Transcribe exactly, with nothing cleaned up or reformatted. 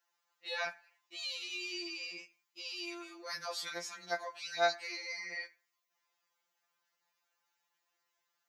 Yeah. Y, y bueno, suele ser una comida que